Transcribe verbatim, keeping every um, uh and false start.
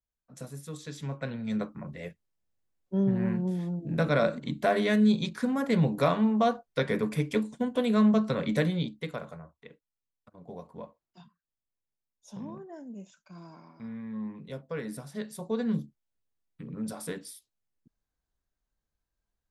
挫折をしてしまった人間だったので、ううん、だからん。イタリアに行くまでも頑張ったけど、結局本当に頑張ったのはイタリアに行ってからかなって、あの語学は。あ、そそうの、なんですうか。ん、やっぱり挫折、そこでのうん挫折